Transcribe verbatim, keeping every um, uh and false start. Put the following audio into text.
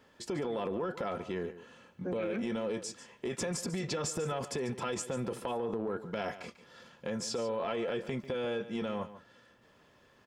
still get a lot of work out here, but mm-hmm. you know, it's it tends to be just enough to entice them to follow the work back. And so I, I think that, you know,